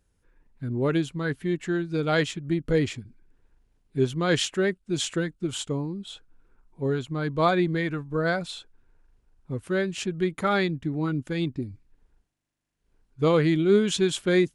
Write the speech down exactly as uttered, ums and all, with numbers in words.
And what is my future that I should be patient? Is my strength the strength of stones, or is my body made of brass? A friend should be kind to one fainting. Though he lose his faith